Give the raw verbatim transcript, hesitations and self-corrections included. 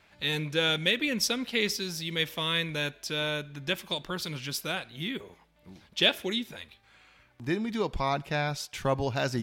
And uh, maybe in some cases you may find that uh, the difficult person is just that, you. Jeff, what do you think? Didn't we do a podcast, Trouble Has a